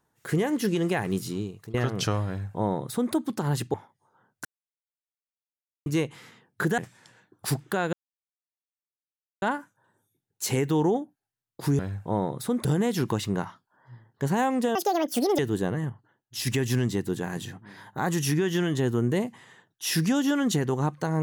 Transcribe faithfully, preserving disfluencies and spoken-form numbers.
그냥 죽이는 게 아니지. 그냥 그렇죠. 예. 어, 손톱부터 하나씩 뽑. 이제 그다음 국가가 제도로 구현 네. 어, 손 변해줄 것인가. 그러니까 사형자 죽이는 제도잖아요. 죽여주는 제도죠. 아주 아주 죽여주는 제도인데 죽여주는 제도가 합당한